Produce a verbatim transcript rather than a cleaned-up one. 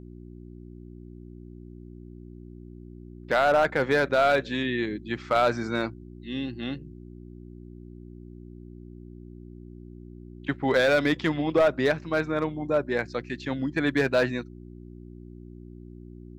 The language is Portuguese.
Caraca, verdade, de fases, né? Uhum. Tipo, era meio que um mundo aberto, mas não era um mundo aberto, só que tinha muita liberdade dentro.